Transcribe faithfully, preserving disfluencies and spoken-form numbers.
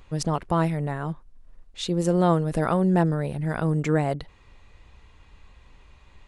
was not by her now. She was alone with her own memory and her own dread.